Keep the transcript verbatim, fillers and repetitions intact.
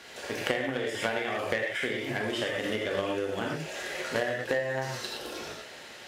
The camera is running out of battery. I wish I can make a longer one, but uh,